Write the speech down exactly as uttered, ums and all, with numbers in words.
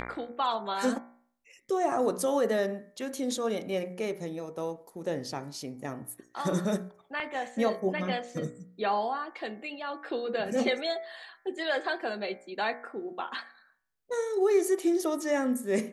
哭爆吗？对啊，我周围的人就听说连连 gay 朋友都哭得很伤心这样子。哦，那个是你有哭吗？那个是有啊，肯定要哭的。前面我基本上可能每集都在哭吧。啊，我也是听说这样子诶。